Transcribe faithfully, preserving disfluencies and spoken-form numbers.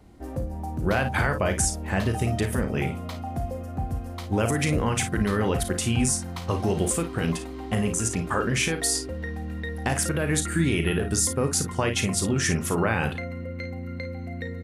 Rad Power Bikes had to think differently. Leveraging entrepreneurial expertise, a global footprint, and existing partnerships, Expeditors created a bespoke supply chain solution for Rad.